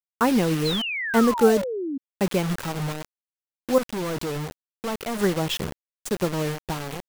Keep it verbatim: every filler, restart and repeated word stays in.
I know you, and the good, again he called him out, work you are doing, like every Russian, said the lawyer, bowing.